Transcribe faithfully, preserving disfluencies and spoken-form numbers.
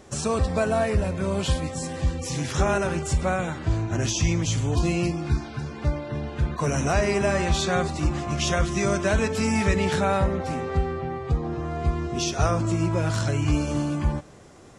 לעשות בלילה באושוויץ, סביבך על הרצפה, אנשים שבורים. כל הלילה ישבתי, הקשבתי, עודדתי וניחמתי, נשארתי בחיים.